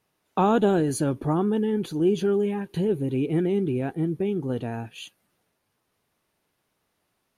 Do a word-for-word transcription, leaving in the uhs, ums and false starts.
Adda is a prominent leisurely activity in India and Bangladesh.